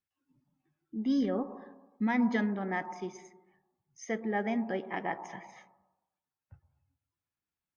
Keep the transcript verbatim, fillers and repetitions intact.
Dio manĝon donacis, sed la dentoj agacas.